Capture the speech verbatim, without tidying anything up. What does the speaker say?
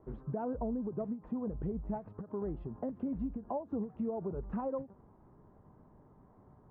Valid only with W two and a paid tax preparation. M K G can also hook you up with a title,